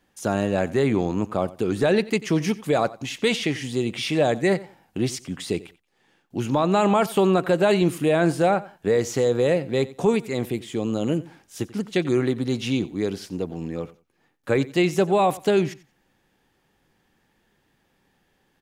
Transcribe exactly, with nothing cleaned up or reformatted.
Hastanelerde yoğunluk arttı. Özellikle çocuk ve altmış beş yaş üzeri kişilerde risk yüksek. Uzmanlar Mart sonuna kadar influenza, R S V ve Covid enfeksiyonlarının sıklıkça görülebileceği uyarısında bulunuyor. Kayıttayız da bu hafta